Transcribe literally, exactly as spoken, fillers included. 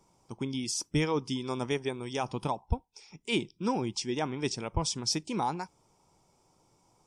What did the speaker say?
quindi spero di non avervi annoiato troppo e noi ci vediamo invece la prossima settimana